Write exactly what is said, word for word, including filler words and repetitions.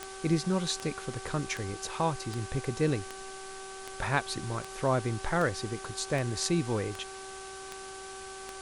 It is not a stick for the country, its heart is in Piccadilly. Perhaps it might thrive in Paris if it could stand the sea voyage.